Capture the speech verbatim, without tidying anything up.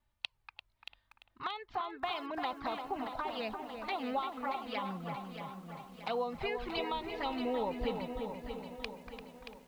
Mantam bɛn mu na kakum ayɛ ne nwa akrabea no. Ɛwɔ mfimfini mantam mu wɔ pebi.